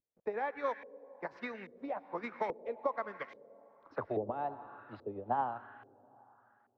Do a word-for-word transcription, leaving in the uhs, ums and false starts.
Literario que ha sido un fiasco, dijo el Coca Mendoza. Se jugó mal, no se vio nada.